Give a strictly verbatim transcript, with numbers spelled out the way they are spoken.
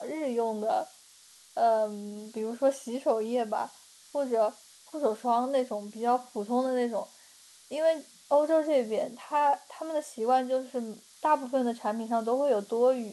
日用的，嗯，比如说洗手液吧，或者护手霜那种比较普通的那种。因为欧洲这边，它他们的习惯就是大部分的产品上都会有多语，